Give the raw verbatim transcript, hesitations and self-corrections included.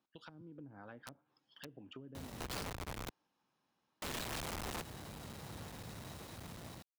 ลูกค้ามีปัญหาอะไรครับให้ผมช่วยได้ไหม